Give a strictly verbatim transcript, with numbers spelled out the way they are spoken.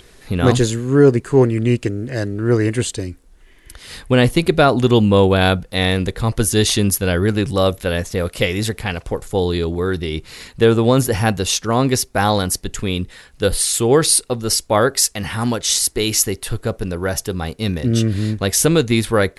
You know? Which is really cool and unique and, and really interesting. When I think about Little Moab and the compositions that I really loved, that I say, okay, these are kind of portfolio worthy, they're the ones that had the strongest balance between the source of the sparks and how much space they took up in the rest of my image. Mm-hmm. Like some of these were like,